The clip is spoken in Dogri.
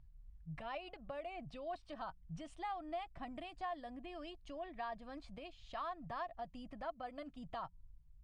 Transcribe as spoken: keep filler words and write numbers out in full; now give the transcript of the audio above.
गाइड बड़े जोश च हा जिसलै उ'न्नै खंडरें चा लंघदे होई चोल राजवंश दे शानदार अतीत दा बर्णन कीता।